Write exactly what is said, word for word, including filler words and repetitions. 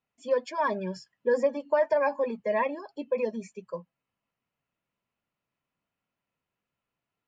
dieciocho años los dedicó al trabajo literario y periodístico.